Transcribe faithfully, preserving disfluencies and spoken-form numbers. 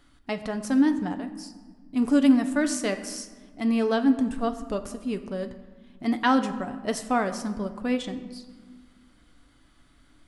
I've done some mathematics, including the first six and the eleventh and twelfth books of Euclid, and algebra as far as simple equations.